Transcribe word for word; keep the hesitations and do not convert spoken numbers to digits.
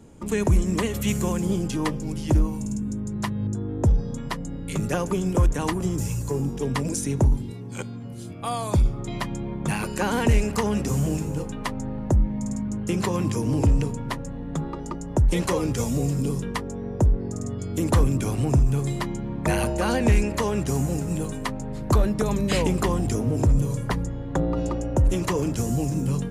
Fue winwe fiko nindio muliro. Enda wino taurine nkondo mumusebu. Oh. Nakane nkondo mundo. Inkondo mundo. Inkondo mundo. Inkondo mundo. Nakane nkondo mundo. Kondo mundo. Inkondo mundo. Inkondo mundo.